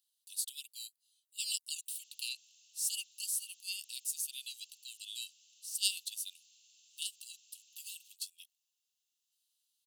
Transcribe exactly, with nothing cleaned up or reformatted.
First వరకు వాళ్ళ అవుట్ఫిట్కి సరిగ్గా సరిపోయే యాక్సెసరీని వెతుక్కోవడంలో సాయం చేశాను. దాంతో తృప్తిగా అనిపించింది.